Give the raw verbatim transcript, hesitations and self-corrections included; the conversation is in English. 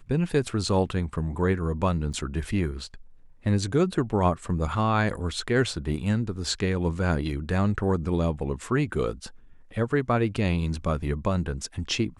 benefits resulting from greater abundance are diffused, and as goods are brought from the high or scarcity end of the scale of value down toward the level of free goods, everybody gains by the abundance and cheap